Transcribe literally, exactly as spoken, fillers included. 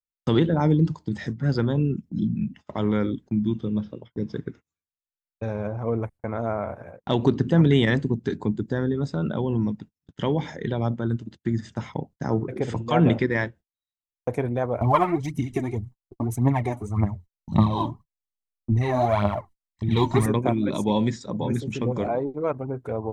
طب ايه الالعاب اللي انت كنت بتحبها زمان على الكمبيوتر مثلا وحاجات زي كده؟ أه هقول لك انا. او كنت بتعمل ايه؟ يعني انت كنت كنت بتعمل ايه مثلا اول ما بت- بتروح؟ ايه الالعاب بقى اللي انت كنت بتيجي تفتحها وبتاع؟ فاكر فكرني اللعبه كده يعني. فاكر اللعبه اولا جي تي اي كده كده كنا مسمينها جاتا زمان. او اه، اللي هي اللي هو كان الجزء بتاع الراجل الفايس ابو سيتي. قميص ابو الفايس قميص سيتي اللي هو، مشجر ده. ايوه الراجل